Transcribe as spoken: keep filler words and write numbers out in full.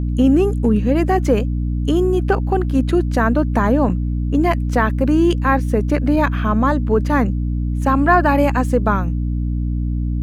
ᱤᱧᱤᱧ ᱩᱭᱦᱟᱹᱨ ᱮᱫᱟ ᱡᱮ ᱤᱧ ᱱᱤᱛᱚᱜ ᱠᱷᱚᱱ ᱠᱤᱪᱷᱩ ᱪᱟᱸᱫᱳ ᱛᱟᱭᱚᱢ ᱤᱧᱟᱹᱜ ᱪᱟᱹᱠᱨᱤ ᱟᱨ ᱥᱮᱪᱮᱫ ᱨᱮᱭᱟᱜ ᱦᱟᱢᱟᱞ ᱵᱳझᱟᱧ ᱥᱟᱢᱲᱟᱣ ᱫᱟᱲᱮᱭᱟᱜᱼᱟ ᱥᱮ ᱵᱟᱝ ᱾